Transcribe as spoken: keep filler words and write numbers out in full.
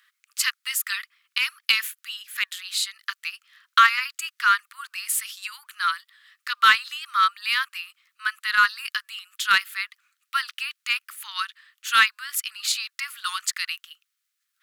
Chhattisgarh M F P federation ਅਤੇ ਆਈ I T Kanpur ਦੇ ਸਹਿਯੋਗ ਨਾਲ ਕਬਾਇਲੀ ਮਾਮਲਿਆਂ ਦੇ ਮੰਤਰਾਲੇ ਅਧੀਨ ਟ੍ਰਾਈਫੈਡ ਭਲਕੇ tech for tribals initiative launch ਕਰੇਗੀ।